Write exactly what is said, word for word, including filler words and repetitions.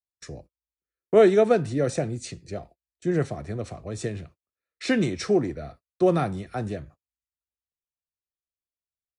说，我有一个问题要向你请教，军事法庭的法官先生，是你处理的多纳尼案件吗？